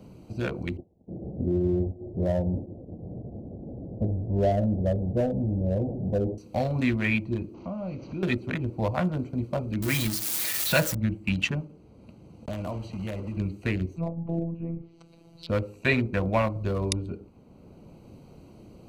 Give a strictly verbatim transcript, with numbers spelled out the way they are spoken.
Zoe. Only rated, oh it's good, it's rated for one hundred twenty-five degrees, so that's a good feature. And obviously, yeah, it didn't fail, it's not bulging. So I think that one of those